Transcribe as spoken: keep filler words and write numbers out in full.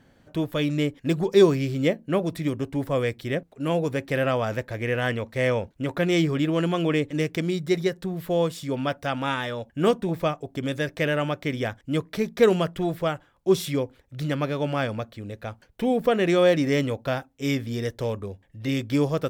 tuba-inĩ nĩguo ĩũhihinye, no gũtirĩ ũndũ tuba wekire, no gũthekerera wathekagĩrĩra nyoka ĩyo. Nyoka nĩ yaihũrirwo nĩ mang'ũrĩ na ĩkĩminjĩria tuba ũcio mata mayo, no tuba ũkĩmĩthekerera makĩria, nyoka ĩkĩrũma tuba ũcio nginya magego mayo makiunĩka. Tuba nĩrĩo werire nyoka ĩthiĩre tondũ ndĩngĩũhota